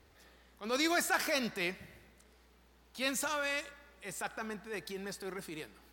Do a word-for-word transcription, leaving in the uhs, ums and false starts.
Cuando digo esa gente, ¿quién sabe exactamente de quién me estoy refiriendo?